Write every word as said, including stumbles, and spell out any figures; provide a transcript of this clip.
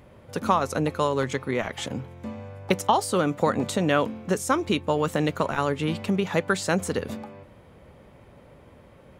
to cause a nickel allergic reaction. It's also important to note that some people with a nickel allergy can be hypersensitive.